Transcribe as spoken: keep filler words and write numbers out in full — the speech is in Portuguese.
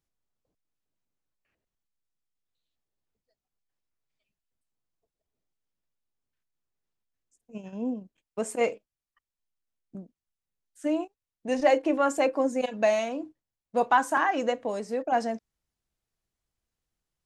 Sim. Você, sim, do jeito que você cozinha bem, vou passar aí depois, viu, para gente